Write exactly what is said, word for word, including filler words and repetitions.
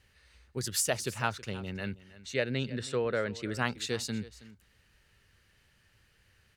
was obsessed with house cleaning, and she had an eating disorder and she was anxious, and